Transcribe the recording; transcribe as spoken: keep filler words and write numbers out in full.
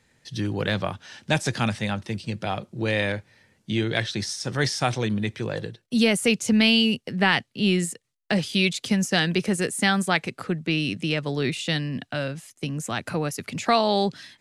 to do whatever. That's the kind of thing I'm thinking about, where you're actually very subtly manipulated. Yeah, see, to me, that is a huge concern, because it sounds like it could be the evolution of things like coercive control